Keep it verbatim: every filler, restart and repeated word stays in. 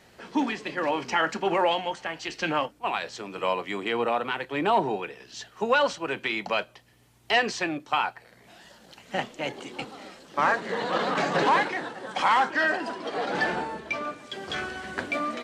Who is the hero of Taratupa? We're all most anxious to know. Well, I assume that all of you here would automatically know who it is. Who else would it be but Ensign Parker? Parker? Parker? Parker?